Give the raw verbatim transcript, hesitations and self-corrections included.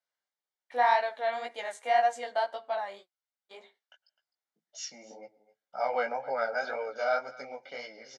Claro, claro, me tienes que dar así el dato para ir. Sí. Ah, bueno, Juana, yo ya me tengo que ir.